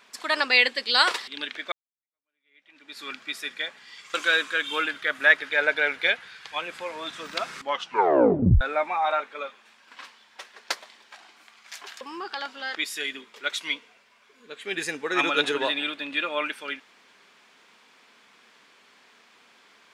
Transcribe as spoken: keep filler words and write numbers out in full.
கூட நம்ம எடுத்துக்கலாம். இந்த மாதிரி peacock eighteen rupees one piece இருக்கு. கலர் இருக்கு, கோல்ட் இருக்கு, Black இருக்கு, எல்லா கலர் இருக்கு. only for also the box. எல்லாமே R R கலர். ரொம்ப கலர்ஃபுல்லா பீஸ் இது லக்ஷ்மி. லக்ஷ்மி டிசைன் போட்டு இருபத்தஞ்சு ரூபாய். இருபத்தஞ்சு only for